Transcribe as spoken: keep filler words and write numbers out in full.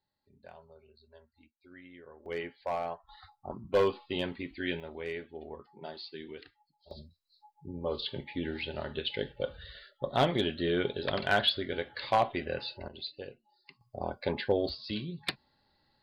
You can download it as an M P three or a WAV file. Um, both the M P three and the WAV will work nicely with um, most computers in our district. But what I'm going to do is I'm actually going to copy this, and I just hit uh, Control C,